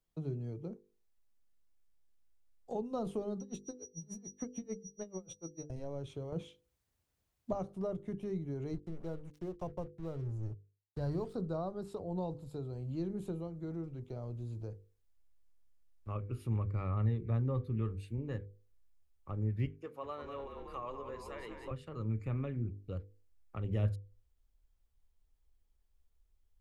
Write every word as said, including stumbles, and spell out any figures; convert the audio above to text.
dönüyordu. Ondan sonra da işte dizi kötüye gitmeye başladı yani yavaş yavaş. Baktılar kötüye gidiyor. Reytingler düşüyor. Kapattılar diziyi. Ya yoksa devam etse on altı sezon, yirmi sezon görürdük ya o dizide. Haklısın bak ha. Hani ben de hatırlıyorum şimdi de. Hani Rick'le falan hani o Karlı vesaire ilk başlarda mükemmel yürüttüler. Hani gerçekten